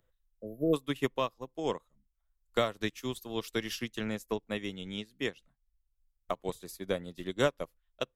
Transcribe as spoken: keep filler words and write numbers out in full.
В воздухе пахло порохом. Каждый чувствовал, что решительное столкновение неизбежно. А после свидания делегатов